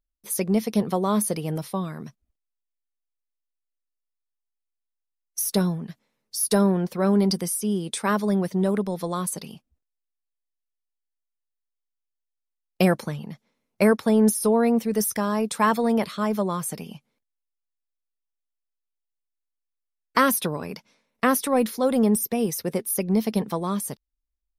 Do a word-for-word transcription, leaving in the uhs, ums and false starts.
significant velocity in the farm. Stone. Stone thrown into the sea, traveling with notable velocity. Airplane. Airplane soaring through the sky, traveling at high velocity. Asteroid. Asteroid floating in space with its significant velocity.